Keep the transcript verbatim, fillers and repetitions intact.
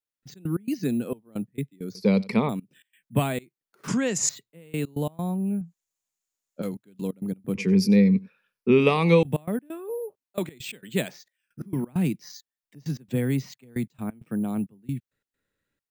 and Reason over on Pathos dot com by Chris A. Long. Oh, good Lord, I'm going to butcher his name. Longobardo? Okay, sure, yes. Who writes, "This is a very scary time for non-believers.